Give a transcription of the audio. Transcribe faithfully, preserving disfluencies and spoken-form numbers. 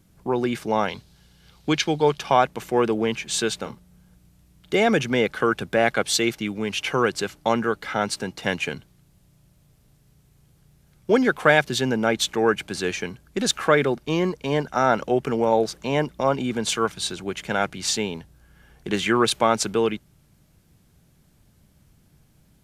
relief line, which will go taut before the winch system. Damage may occur to backup safety winch turrets if under constant tension. When your craft is in the night storage position, it is cradled in and on open wells and uneven surfaces which cannot be seen. It is your responsibility